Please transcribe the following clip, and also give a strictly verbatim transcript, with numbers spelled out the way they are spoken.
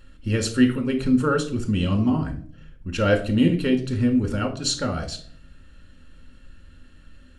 He has frequently conversed with me on mine, which I have communicated to him without disguise.